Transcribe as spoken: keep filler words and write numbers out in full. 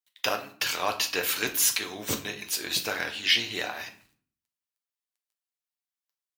Dann trat der Fritz Gerufene ins österreichische Heer ein.